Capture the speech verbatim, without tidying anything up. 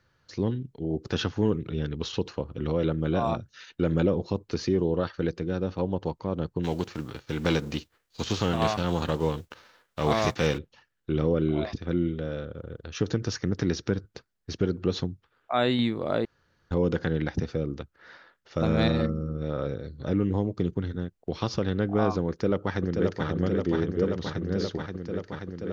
اصلا، واكتشفوه يعني بالصدفه، اللي هو لما اه. لقى لما لقوا خط سيره رايح في الاتجاه ده، فهم توقعوا انه يكون موجود في الب- في البلد دي، خصوصا ان اه. فيها مهرجان او اه. احتفال، اللي هو اه. الاحتفال. آه، شفت انت سكنات السبيريت سبيريت بلوسوم؟ ايوه ايوه. هو ده كان الاحتفال ده. تمام. فقالوا ان هو ممكن يكون هناك، وحصل هناك بقى زي اه. ما قلت لك، واحد من بعيد كان عمال بي- بيضرب في الناس،